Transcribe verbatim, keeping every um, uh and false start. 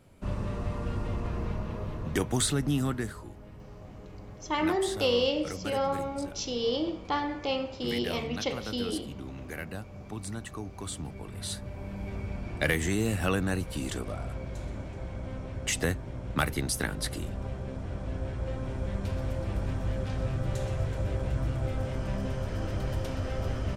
Do posledního dechu. Simon Tay, Seong-chi, Tan Teng-ki a Richard Key. Dům Grada pod značkou Cosmopolis. Režie Helena Rytířová. Čte Martin Stránský.